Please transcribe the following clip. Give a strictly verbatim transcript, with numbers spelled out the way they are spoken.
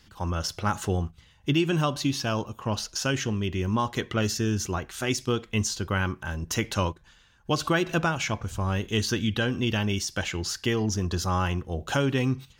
commerce platform. It even helps you sell across social media marketplaces like Facebook, Instagram, and TikTok. What's great about Shopify is that you don't need any special skills in design or coding.